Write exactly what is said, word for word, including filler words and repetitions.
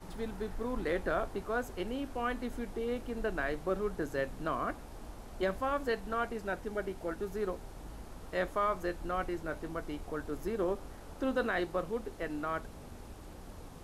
which will be proved later, because any point if you take in the neighborhood z naught, f of z naught is nothing but equal to zero. F of z naught is nothing but equal to zero through the neighborhood n naught.